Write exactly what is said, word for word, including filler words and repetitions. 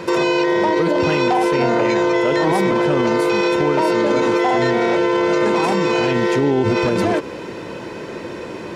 We're both playing with the same band. Douglas McCombs from Tortoise and Weber's Green. I am Joel, who plays with